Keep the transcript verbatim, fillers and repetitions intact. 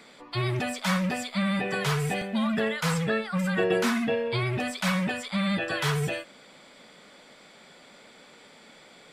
エンドジエンドジエンドレス多かれ失いおそらくないエンドジエンドジエンドレス